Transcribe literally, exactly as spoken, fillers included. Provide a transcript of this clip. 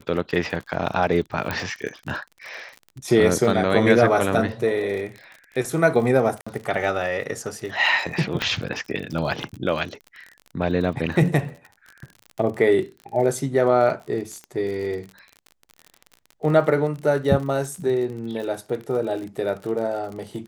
todo lo que dice acá, arepa, es que no. Sí, Cuando, es una cuando vengas comida a Colombia, bastante, es una comida bastante cargada, eh, eso sí. uf, pero es que lo vale, lo vale, vale la pena. Ok, ahora sí ya va, este, una pregunta ya más de, en el aspecto de la literatura mexicana.